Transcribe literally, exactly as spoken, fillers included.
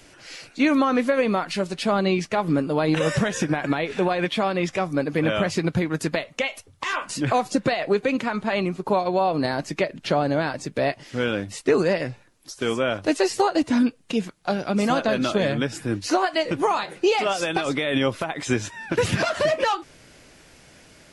You remind me very much of the Chinese government, the way you're oppressing that, mate, the way the Chinese government have been yeah. oppressing the people of Tibet. Get out of Tibet! We've been campaigning for quite a while now to get China out of Tibet. Really? Still there. Still there. They're just like they don't give... Uh, I mean, it's I like don't they're swear. Not even listening. It's like they're... Right, yes! It's like they're not getting your faxes. They're not...